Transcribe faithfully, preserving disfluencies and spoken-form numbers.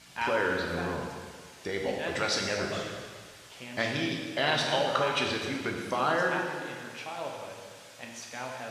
players in the room. Daboll addressing everybody. And he asked all coaches, if you've been fired,